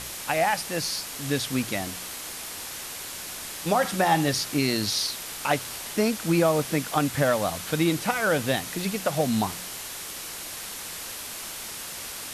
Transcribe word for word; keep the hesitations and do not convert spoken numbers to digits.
I asked this this weekend. March Madness is, I think we all think, unparalleled for the entire event because you get the whole month.